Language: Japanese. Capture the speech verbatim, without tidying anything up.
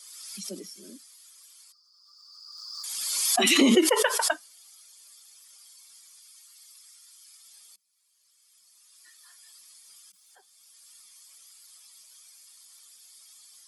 人です。